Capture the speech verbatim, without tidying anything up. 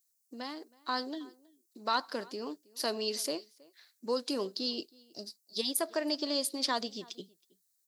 मैं आज ना बात करती हूँ समीर से, बोलती हूँ कि यही सब करने के लिए इसने शादी की थी।